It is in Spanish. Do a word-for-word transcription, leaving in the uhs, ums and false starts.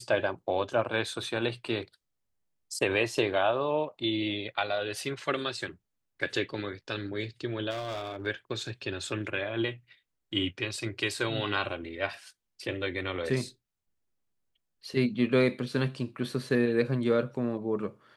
Instagram o otras redes sociales que se ve cegado y a la desinformación. ¿Cachai? Como que están muy estimulados a ver cosas que no son reales y piensan que eso es Mm. una realidad, siendo que no lo Sí, es. sí, yo creo que hay personas que incluso se dejan llevar como por